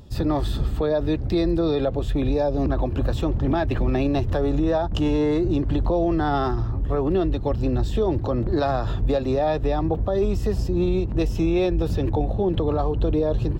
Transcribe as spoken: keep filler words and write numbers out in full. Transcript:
Se nos fue advirtiendo de la posibilidad de una complicación climática, una inestabilidad que implicó una reunión de coordinación con las vialidades de ambos países y decidiéndose en conjunto con las autoridades argentinas